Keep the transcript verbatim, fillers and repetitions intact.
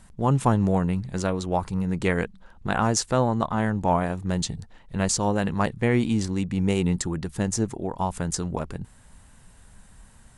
One fine morning, as I was walking in the garret, my eyes fell on the iron bar I have mentioned, and I saw that it might very easily be made into a defensive or offensive weapon.